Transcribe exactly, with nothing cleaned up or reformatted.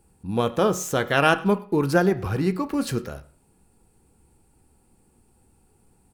म त सकारात्मक ऊर्जाले भरिएको पो छु त।